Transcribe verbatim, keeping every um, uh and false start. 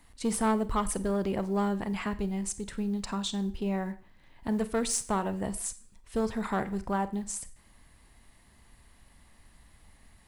She saw the possibility of love and happiness between Natasha and Pierre, and the first thought of this filled her heart with gladness.